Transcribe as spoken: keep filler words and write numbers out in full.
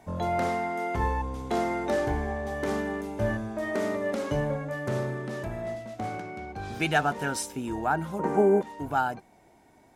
Vydavatelství One Hot Book uvádí